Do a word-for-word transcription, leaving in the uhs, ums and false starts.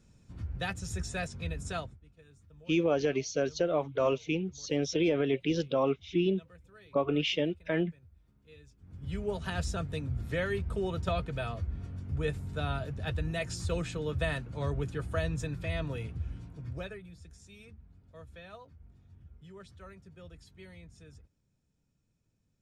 That's a success in itself. Because the more He was a researcher of dolphin sensory abilities, dolphin cognition, and is you will have something very cool to talk about with uh, at the next social event or with your friends and family. Whether you succeed or fail, you are starting to build experiences.